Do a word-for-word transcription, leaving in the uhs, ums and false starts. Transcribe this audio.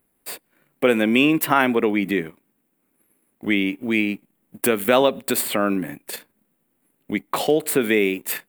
But in the meantime, what do we do? We, we develop discernment. We cultivate